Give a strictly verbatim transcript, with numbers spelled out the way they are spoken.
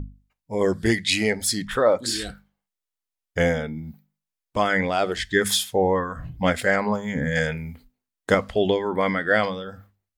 or big G M C trucks. Yeah. And buying lavish gifts for my family, and got pulled over by my grandmother